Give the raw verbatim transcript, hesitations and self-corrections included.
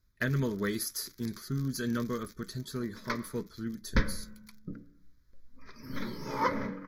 Animal waste includes a number of potentially harmful pollutants.